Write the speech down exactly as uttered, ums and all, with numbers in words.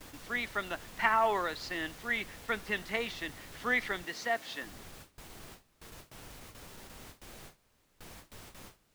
free from the power of sin, free from temptation, free from deception.